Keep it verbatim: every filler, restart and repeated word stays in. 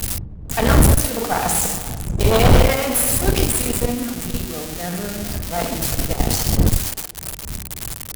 Announcement to the class. It's spooky season. We will never let you forget.